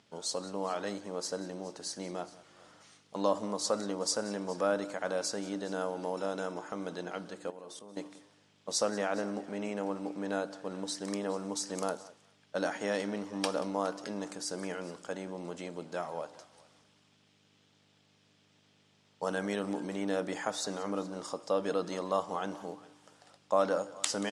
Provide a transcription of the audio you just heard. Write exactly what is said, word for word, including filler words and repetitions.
وصلوا عليه وسلموا تسليما اللهم صل وسلم وبارك على سيدنا ومولانا محمد عبدك ورسولك وصل على المؤمنين والمؤمنات والمسلمين والمسلمات الأحياء منهم والأموات إنك سميع قريب مجيب الدعوات. وأن أمير المؤمنين أبي حفص عمر بن الخطاب رضي الله عنه قال: سمعت